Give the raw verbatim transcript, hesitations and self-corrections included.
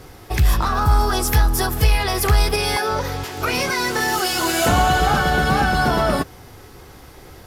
Always felt so fearless with you. Remember